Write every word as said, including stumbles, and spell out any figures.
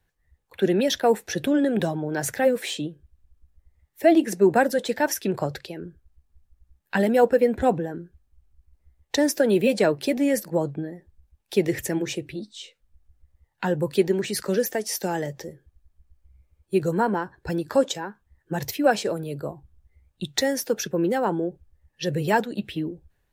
który mieszkał w przytulnym domu na skraju wsi. Felix był bardzo ciekawskim kotkiem, ale miał pewien problem. Często nie wiedział, kiedy jest głodny, kiedy chce mu się pić, albo kiedy musi skorzystać z toalety. Jego mama, pani Kocia, martwiła się o niego i często przypominała mu, żeby jadł i pił,